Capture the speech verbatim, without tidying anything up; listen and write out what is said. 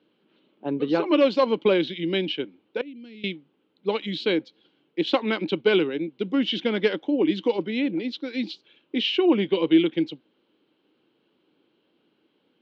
And the young... Some of those other players that you mentioned, they may, like you said, if something happened to Bellerin, Debuchy's going to get a call. He's got to be in. He's, he's, he's surely got to be looking to